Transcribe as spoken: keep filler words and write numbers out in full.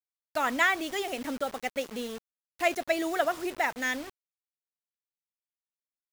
ก่อนหน้านี้ก็ยังเห็นทำตัวปกติดีใครจะไปรู้หรอว่าคิดแบบนั้น